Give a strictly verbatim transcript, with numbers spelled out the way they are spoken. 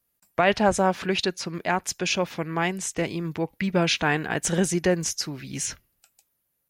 Balthasar flüchtet zum Erzbischof von Mainz, der ihm Burg Bieberstein als Residenz zuwies.